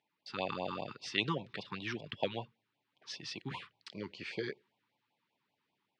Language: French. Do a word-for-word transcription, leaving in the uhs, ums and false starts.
Ça c'est énorme quatre-vingt-dix jours en trois mois. C'est c'est ouf. Donc il fait